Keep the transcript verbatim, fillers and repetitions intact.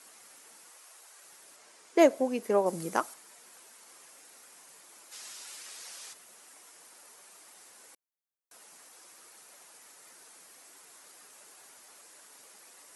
네, 고기 들어갑니다.